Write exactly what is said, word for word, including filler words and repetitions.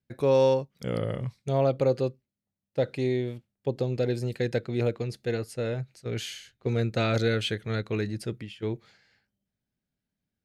jako... Jo. No ale proto taky potom tady vznikají takovýhle konspirace, což komentáře a všechno jako lidi, co píšou,